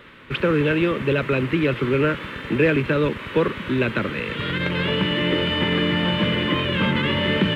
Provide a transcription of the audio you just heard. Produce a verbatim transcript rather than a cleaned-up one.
Extraordinario de la plantilla azulgrana realizado por la tarde.